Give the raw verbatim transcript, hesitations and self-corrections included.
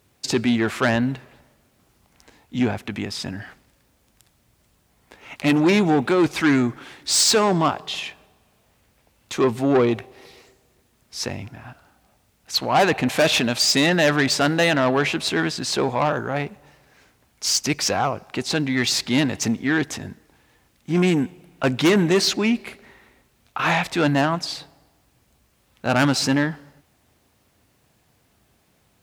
to be your friend, you have to be a sinner. And we will go through so much to avoid saying that. That's why the confession of sin every Sunday in our worship service is so hard, right? It sticks out, gets under your skin. It's an irritant. You mean, again this week, I have to announce that I'm a sinner?